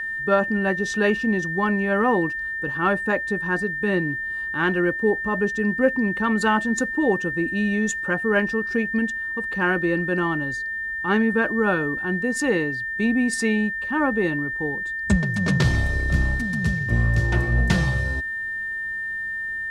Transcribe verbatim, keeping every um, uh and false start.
Burton legislation is one year old, but how effective has it been? And a report published in Britain comes out in support of the E U's preferential treatment of Caribbean bananas. I'm Yvette Rowe, and this is B B C Caribbean Report.